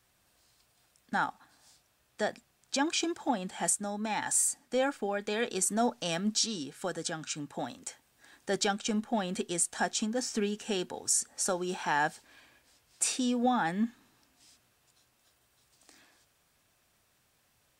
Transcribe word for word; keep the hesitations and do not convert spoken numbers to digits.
Now, the junction point has no mass, therefore there is no mg for the junction point. The junction point is touching the three cables, so we have T one